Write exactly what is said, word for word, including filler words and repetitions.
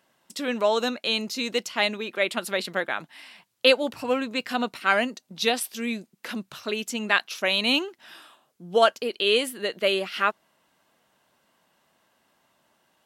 to enroll them into the ten-week Great Transformation Program. It will probably become apparent just through completing that training what it is that they have